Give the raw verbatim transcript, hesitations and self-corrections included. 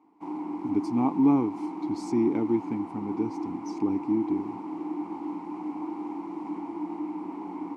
And it's not love to see everything from a distance like you do.